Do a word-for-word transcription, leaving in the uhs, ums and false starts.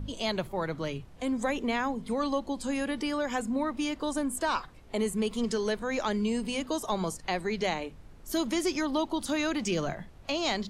and affordably. And right now, your local Toyota dealer has more vehicles in stock and is making delivery on new vehicles almost every day. So visit your local Toyota dealer and